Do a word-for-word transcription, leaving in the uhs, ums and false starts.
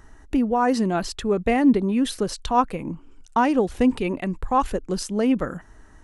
Be wise in us to abandon useless talking, idle thinking, and profitless labor.